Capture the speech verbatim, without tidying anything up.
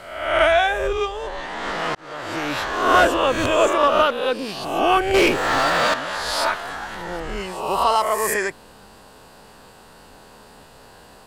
Rony! Vou falar pra vocês aqui.